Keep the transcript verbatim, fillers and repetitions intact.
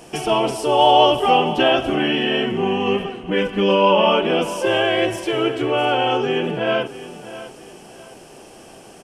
Is our soul from death removed, with glorious saints to dwell in heaven.